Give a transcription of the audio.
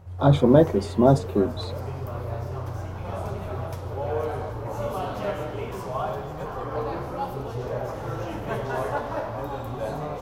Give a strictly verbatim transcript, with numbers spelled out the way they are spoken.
I shall make this smice cubes.